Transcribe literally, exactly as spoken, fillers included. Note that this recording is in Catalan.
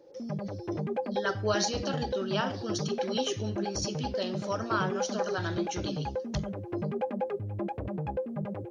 La cohesió territorial constituïx un principi que informa el nostre ordenament jurídic.